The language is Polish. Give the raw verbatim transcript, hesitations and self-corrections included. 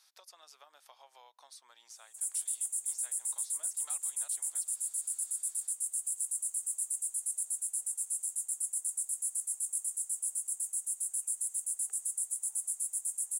to, co nazywamy fachowo consumer insightem, czyli insightem konsumenckim, albo inaczej mówiąc,